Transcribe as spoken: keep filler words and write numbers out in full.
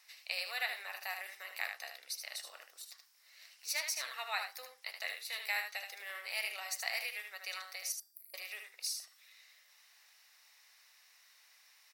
ei voida ymmärtää ryhmän käyttäytymistä ja suoritusta. Lisäksi on havaittu, että yksilön käyttäytyminen on erilaista eri ryhmätilanteissa ja eri ryhmissä.